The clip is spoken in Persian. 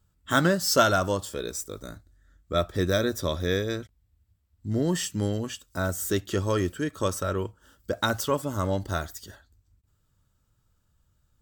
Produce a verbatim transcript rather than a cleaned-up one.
همه صلوات فرستادن و پدر طاهر مشت مشت از سکه های توی کاسه رو به اطراف حمام پرت کرد.